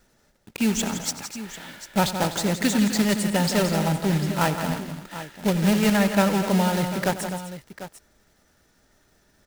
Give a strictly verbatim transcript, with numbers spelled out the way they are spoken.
Kiusaamista. Vastauksia kysymyksiin etsitään seuraavan tunnin aikana. Puoli neljän aikaan Ulkomaalehti katsaa.